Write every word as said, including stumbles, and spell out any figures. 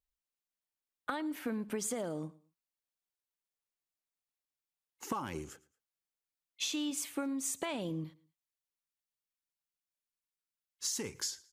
I'm from Brazil. five. She's from Spain. six.